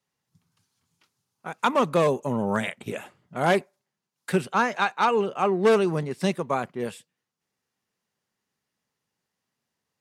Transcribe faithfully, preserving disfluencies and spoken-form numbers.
I, I'm going to go on a rant here, all right? Because I, I, I, I literally, when you think about this,